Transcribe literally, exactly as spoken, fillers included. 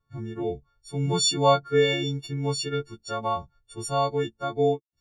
혐의로 송모 씨와 그의 애인 김모 씨를 붙잡아 조사하고 있다고